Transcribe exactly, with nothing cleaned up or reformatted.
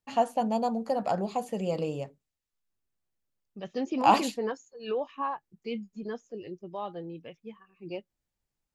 حاسة ان انا ممكن ابقى لوحة سريالية. بس انتي ممكن عارف. في نفس اللوحة تدي نفس الانطباع ده، ان يبقى فيها حاجات